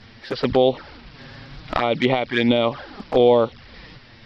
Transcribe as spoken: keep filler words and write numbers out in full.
accessible, I'd be happy to know. Or